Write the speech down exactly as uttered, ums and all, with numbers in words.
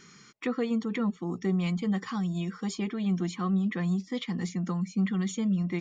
这和印度政府对缅甸的抗议和协助印度侨民转移资产的行动形成了鲜明对